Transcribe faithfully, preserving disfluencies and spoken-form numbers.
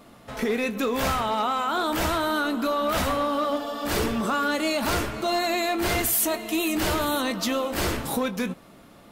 फिर दुआ मांगो तुम्हारे हक में सकीना जो खुद